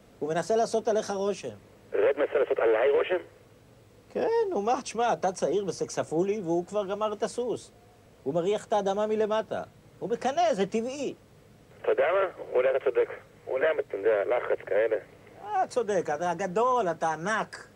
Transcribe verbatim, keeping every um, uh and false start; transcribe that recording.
הוא מנסה לעשות עליך רושם. רד מנסה לעשות עליי רושם? כן, נו מה, תשמע, אתה צעיר בסקספולי והוא כבר גמר את הסוס. הוא מריח את האדמה מלמטה. הוא מקנה, זה טבעי. אתה יודע מה? אולי אתה צודק. אולי אתה יודע, לחץ כאלה. אה, צודק, אתה גדול, אתה ענק.